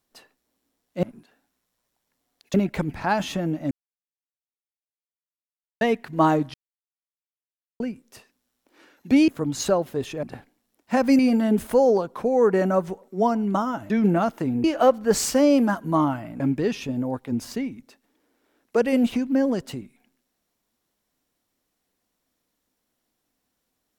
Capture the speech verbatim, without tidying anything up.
and any compassion and make my joy complete. Be from selfish and having in full accord and of one mind. Do nothing. Be of the same mind, ambition or conceit, but in humility.